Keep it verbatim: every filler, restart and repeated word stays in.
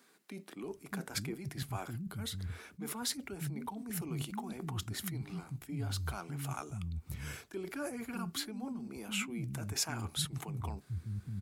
τίτλο «Η κατασκευή της βάρκας» με βάση το εθνικό μυθολογικό έπος της Φινλανδίας Κάλεβάλα. Τελικά έγραψε μόνο μία σουίτα τεσσάρων συμφωνικών